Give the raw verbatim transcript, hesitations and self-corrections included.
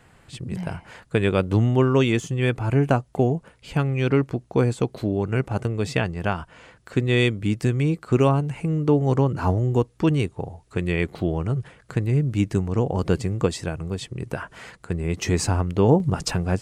것입니다. 네. 그녀가 눈물로 예수님의 발을 닦고 향유를 붓고 해서 구원을 받은 것이 아니라 그녀의 믿음이 그러한 행동으로 나온 것뿐이고 그녀의 구원은 그녀의 믿음으로 얻어진 것이라는 것입니다. 그녀의 죄사함도 마찬가지입니다.